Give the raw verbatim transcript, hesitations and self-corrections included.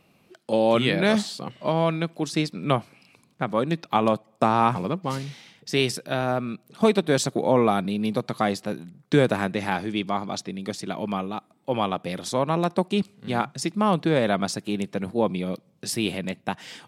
On, tiedossa. On, kun siis, no, mä voin nyt aloittaa. Aloita vain. Siis ähm, hoitotyössä kun ollaan, niin, niin totta kai sitä työtähän tehdään hyvin vahvasti niin sillä omalla, omalla persoonalla toki. Mm. Ja sit mä oon työelämässä kiinnittänyt huomioon siihen, että